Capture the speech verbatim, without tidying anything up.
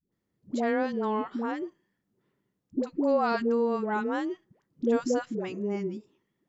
Cheryl Norhan, Tunku Abdul Rahman, Joseph McNally.